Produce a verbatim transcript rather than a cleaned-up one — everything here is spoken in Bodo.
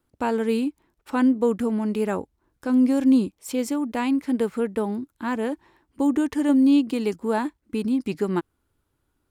पालड़ी फन्ट बौद्ध मन्दिराव कांग्युरनि सेजौ दाइन खोन्दोफोर दं आरो बौद्ध धोरोमनि गेलेगुआ बेनि बिगोमा।